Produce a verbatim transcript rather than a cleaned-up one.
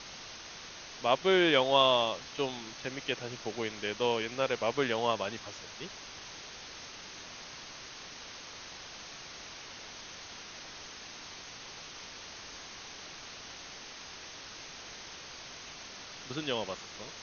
마블 영화 좀 재밌게 다시 보고 있는데 너 옛날에 마블 영화 많이 봤었니? 무슨 영화 봤었어?